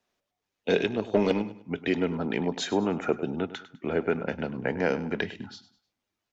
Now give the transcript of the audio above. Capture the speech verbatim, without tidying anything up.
Erinnerungen, mit denen man Emotionen verbindet, bleiben eine Menge im Gedächtnis.